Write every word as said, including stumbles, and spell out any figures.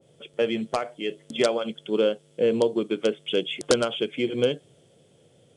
pewien pakiet działań, które mogłyby wesprzeć te nasze firmy.